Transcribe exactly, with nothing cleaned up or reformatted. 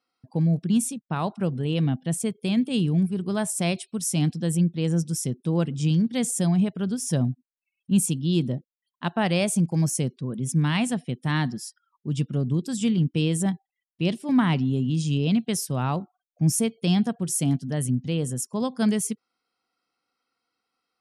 como o principal problema para setenta e um vírgula sete por cento das empresas do setor de impressão e reprodução. Em seguida, aparecem como setores mais afetados o de produtos de limpeza, perfumaria e higiene pessoal, com setenta por cento das empresas colocando esse